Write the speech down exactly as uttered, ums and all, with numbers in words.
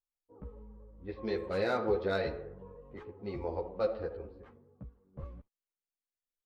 जिसमें बयां हो जाए कि कितनी मोहब्बत है तुमसे।